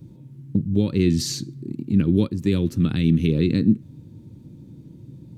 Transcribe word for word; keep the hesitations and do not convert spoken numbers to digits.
what is, you know, what is the ultimate aim here? And